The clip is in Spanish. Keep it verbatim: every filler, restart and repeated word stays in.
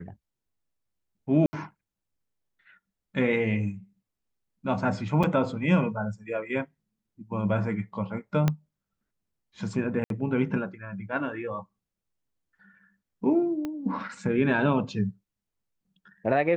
Uf, eh, no, o sea, si yo fuera a Estados Unidos me parecería bien, tipo, me parece que es correcto. Yo sé, desde el punto de vista latinoamericano digo, uh, se viene la noche. ¿Verdad que